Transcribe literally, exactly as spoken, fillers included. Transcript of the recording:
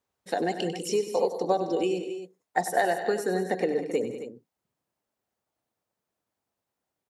في أماكن كتير، فقُلت برضه إيه، أسألك كويس إن أنت كلمتني.